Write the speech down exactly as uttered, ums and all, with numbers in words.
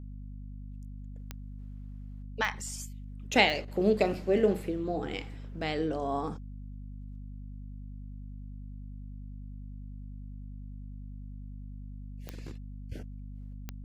Ma s- cioè, comunque anche quello è un filmone, bello.